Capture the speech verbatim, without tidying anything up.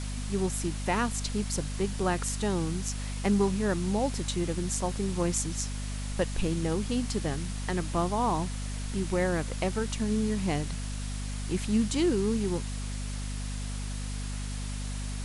You will see vast heaps of big black stones, and will hear a multitude of insulting voices, but pay no heed to them, and above all, beware of ever turning your head. If you do, you will